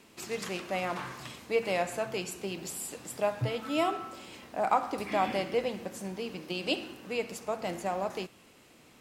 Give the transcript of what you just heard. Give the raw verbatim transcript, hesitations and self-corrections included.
Virzītajām vietējās attīstības stratēģijām, aktivitātē deviņpadsmit divi divi vietas potenciāla attīstības.